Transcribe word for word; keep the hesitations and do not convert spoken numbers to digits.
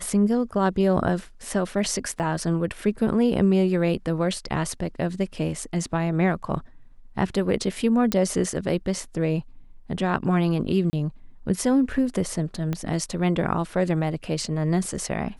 A single globule of sulfur six thousand would frequently ameliorate the worst aspect of the case as by a miracle, after which a few more doses of Apis three, a drop morning and evening, would so improve the symptoms as to render all further medication unnecessary.